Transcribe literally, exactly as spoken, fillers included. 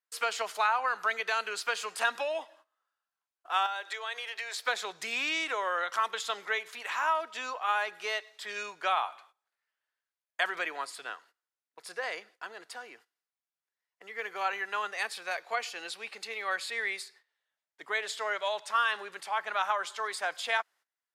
special flower and bring it down to a special temple? Uh, do I need to do a special deed or accomplish some great feat? How do I get to God? Everybody wants to know. Well, today, I'm going to tell you. And you're going to go out of here knowing the answer to that question as we continue our series, The Greatest Story of All Time. We've been talking about how our stories have chapters.